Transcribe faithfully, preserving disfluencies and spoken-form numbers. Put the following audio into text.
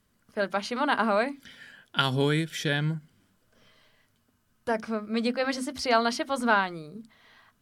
Filipa Šimona, ahoj. Ahoj všem. Tak my děkujeme, že jsi přijal naše pozvání.